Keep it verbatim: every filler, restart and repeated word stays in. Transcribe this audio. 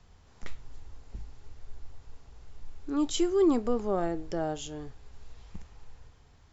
ничего не бывает даже